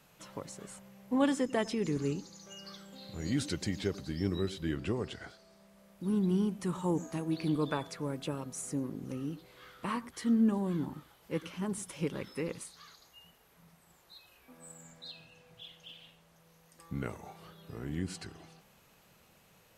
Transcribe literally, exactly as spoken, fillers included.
horses. What is it that you do, Lee? I used to teach up at the University of Georgia. We need to hope that we can go back to our jobs soon, Lee. Back to normal. It can't stay like this. No, I used to.